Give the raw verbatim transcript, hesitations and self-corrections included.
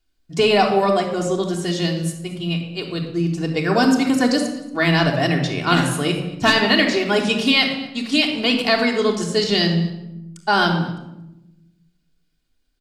data or like those little decisions thinking it, it would lead to the bigger ones, because I just ran out of energy, honestly, time and energy. I'm like, you can't, you can't make every little decision, um,